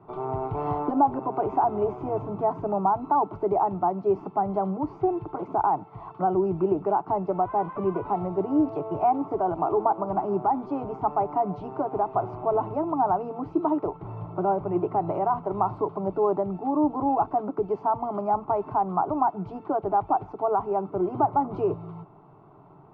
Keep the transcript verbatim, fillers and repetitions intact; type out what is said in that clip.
Lembaga Peperiksaan Malaysia sentiasa memantau persediaan banjir sepanjang musim peperiksaan melalui Bilik Gerakan Jabatan Pendidikan Negeri J P N. Segala maklumat mengenai banjir disampaikan jika terdapat sekolah yang mengalami musibah itu. Pegawai pendidikan daerah termasuk pengetua dan guru-guru akan bekerjasama menyampaikan maklumat jika terdapat sekolah yang terlibat banjir.